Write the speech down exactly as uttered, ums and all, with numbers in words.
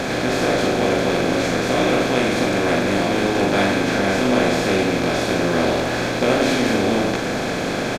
This section of the plane was for fun. I'm playing something right now. I'm in a little backing track. Somebody's saving by Cinderella. But I'm just